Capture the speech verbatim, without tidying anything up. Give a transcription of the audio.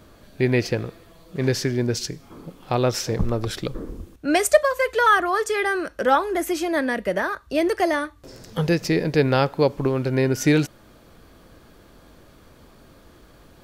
లీనేషన్ industry industry all are same నా దృష్టిలో. Mister perfect లో ఆ రోల్ చేయడం రాంగ్ డెసిషన్ అన్నారు కదా, ఎందుకలా? అంటే అంటే నాకు అప్పుడు అంటే నేను సీరియల్స్